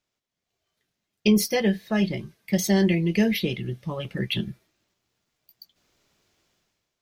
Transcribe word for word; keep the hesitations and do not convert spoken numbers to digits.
Instead of fighting, Cassander negotiated with Polyperchon.